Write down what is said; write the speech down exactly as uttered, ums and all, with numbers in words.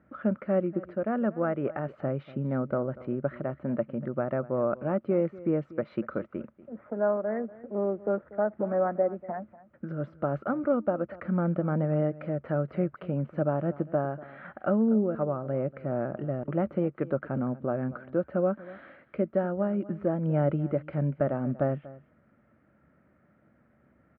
خوێندکاری دکتۆرا لە بواری ئاسایشی نێودەوڵەتی بەخێراتن دەکەین دووبارە بۆ رادیۆ اس بی اس بەشی کوردی. سلااو ڕێز زۆر سپاس بۆ میوانداریتان. زۆر سپاس. ئەمڕۆ بابەتەکەمان دەمانەوێت کە تاوتوێ بکەین سەبارەت بە ئەو هەواڵەیە کە لە وڵاتە یەکگرتووەکانەوە بڵاویان کردوتەوە کە داوای زانیاری دەکەن بەرامبەر